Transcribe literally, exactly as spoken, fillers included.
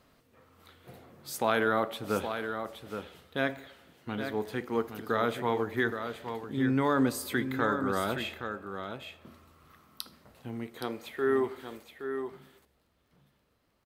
slider out to the slider out to the deck. Might deck. as well take a look Might at the garage well while we're here. Garage while we're here. Enormous three-car garage. Three-car garage. Then we come through. Come through.